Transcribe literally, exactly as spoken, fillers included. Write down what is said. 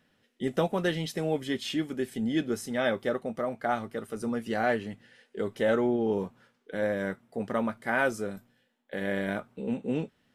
Então, quando a gente tem um objetivo definido, assim, ah, eu quero comprar um carro, eu quero fazer uma viagem, eu quero é, comprar uma casa, é, um, um-